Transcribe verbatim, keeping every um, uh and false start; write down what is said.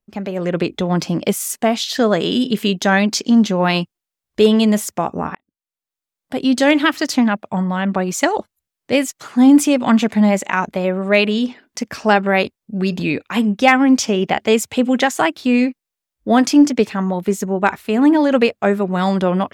can be a little bit daunting, especially if you don't enjoy being in the spotlight. But you don't have to turn up online by yourself. There's plenty of entrepreneurs out there ready to collaborate with you. I guarantee that there's people just like you wanting to become more visible, but feeling a little bit overwhelmed or not